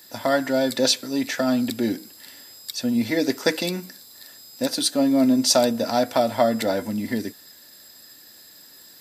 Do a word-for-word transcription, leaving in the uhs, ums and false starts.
the hard drive desperately trying to boot. So when you hear the clicking, that's what's going on inside the iPod hard drive when you hear the